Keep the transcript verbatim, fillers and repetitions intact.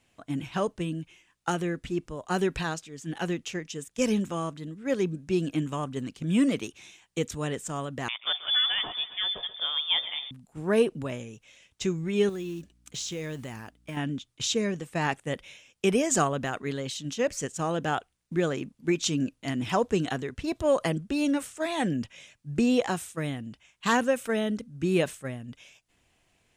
and helping other people, other pastors and other churches get involved in really being involved in the community. It's what it's all about. Great way to really share that and share the fact that it is all about relationships. It's all about really reaching and helping other people and being a friend. Be a friend. Have a friend. Be a friend.